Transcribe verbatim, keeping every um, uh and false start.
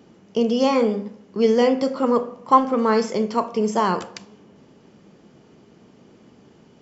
in the end we learnt to compromise and talk things out